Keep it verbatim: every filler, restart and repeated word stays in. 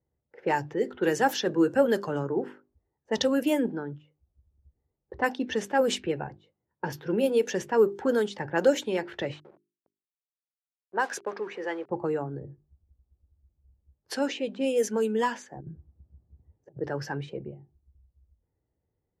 Kwiaty, które zawsze były pełne kolorów, zaczęły więdnąć. Ptaki przestały śpiewać, a strumienie przestały płynąć tak radośnie jak wcześniej. Max poczuł się zaniepokojony. Co się dzieje z moim lasem? Zapytał sam siebie.